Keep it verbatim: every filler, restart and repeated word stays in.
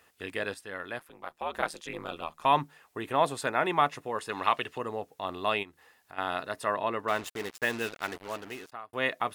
you'll get us there, leftwingbackpodcast at gmail dot com, where you can also send any match reports in. We're happy to put them up online. Uh, that's our olive branch being extended, and if you want to meet us halfway, absolutely.